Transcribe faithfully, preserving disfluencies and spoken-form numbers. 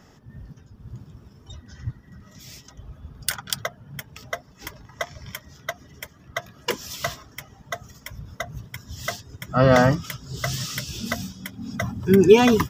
Ai ai. Ừ, yeah.